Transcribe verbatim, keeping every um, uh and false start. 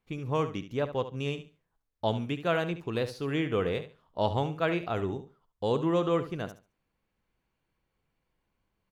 সিংহৰ দ্বিতীয়া পত্নী অম্বিকা ৰাণী ফুলেশ্বৰীৰ দৰে অহংকাৰী আৰু অদূৰদৰ্শী নাছিল।